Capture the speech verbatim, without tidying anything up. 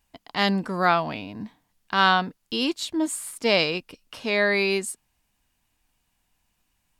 and growing. Um, each mistake carries